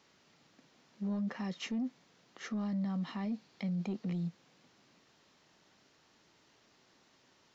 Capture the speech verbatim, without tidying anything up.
Wong Kah-chun, Chua Nam Hai and Dick Lee.